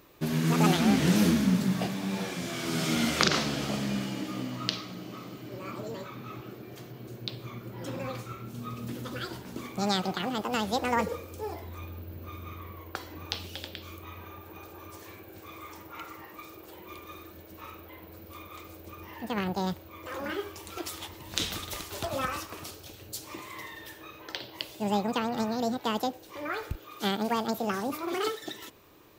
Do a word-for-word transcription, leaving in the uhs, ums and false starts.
Nhẹ nhàng tình cảm thôi, tóm lại giết nó luôn. Cho vàng kìa. Dù gì cũng cho anh, anh ấy đi hết trơn chứ. À anh quên, anh xin lỗi.